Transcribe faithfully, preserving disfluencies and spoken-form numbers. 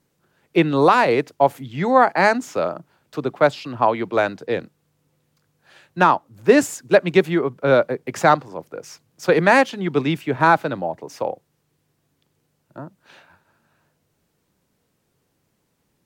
in light of your answer to the question how you blend in. Now, this, let me give you uh, examples of this. So imagine you believe you have an immortal soul. Uh,